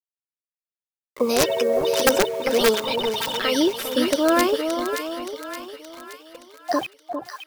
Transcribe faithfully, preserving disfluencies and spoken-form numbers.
Nick, you look green. Are you feeling alright? Uh,